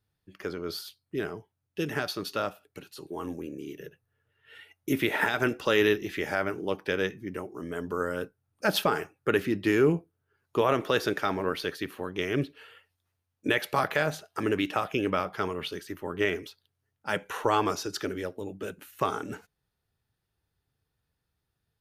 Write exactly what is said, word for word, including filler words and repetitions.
because it was, you know, didn't have some stuff, but it's the one we needed. If you haven't played it, if you haven't looked at it, if you don't remember it, that's fine. But if you do, go out and play some Commodore sixty-four games. Next podcast, I'm going to be talking about Commodore sixty-four games. I promise it's going to be a little bit fun.